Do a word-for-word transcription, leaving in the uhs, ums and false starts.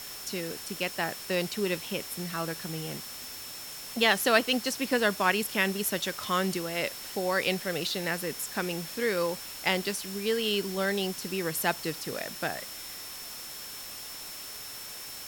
to to get that the intuitive hits and how they're coming in. Yeah, so I think just because our bodies can be such a conduit for information as it's coming through, and just really learning to be receptive to it. But